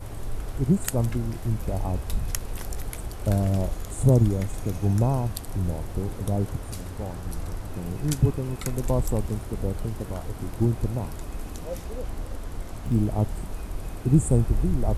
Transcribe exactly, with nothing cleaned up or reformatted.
Ryssland vill inte att eh, Sverige ska gå med i NATO, och det är typ som en vanlig ubåten, utan det är bara så att de ska börja tänka bara, okej, gå inte med. Till att Ryssland inte vill att